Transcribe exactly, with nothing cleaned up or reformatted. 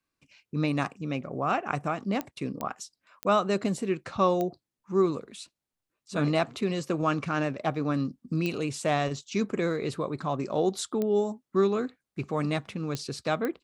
You may not, you may go, what? I thought Neptune was. Well, they're considered co-rulers. So right. Neptune is the one kind of everyone immediately says. Jupiter is what we call the old school ruler before Neptune was discovered.